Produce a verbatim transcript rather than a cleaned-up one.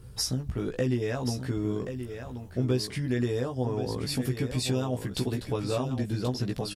simple L et R, donc, euh, L et R, donc on bascule L et R, on bascule si on fait que appuyer sur R on fait le tour des trois armes, des deux armes ça dépend si